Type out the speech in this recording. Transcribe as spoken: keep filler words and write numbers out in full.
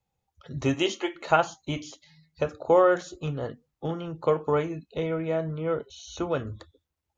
The district has its headquarters in an unincorporated area near Suwanee.